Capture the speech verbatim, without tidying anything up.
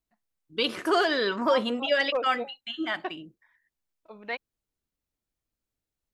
बिल्कुल, वो हिंदी वाली काउंटिंग नहीं आती। अब नहीं